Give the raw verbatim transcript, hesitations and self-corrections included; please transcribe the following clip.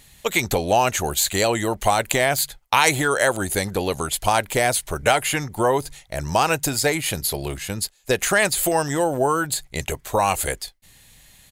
Looking to launch or scale your podcast? I Hear Everything delivers podcast production, growth, and monetization solutions that transform your words into profit.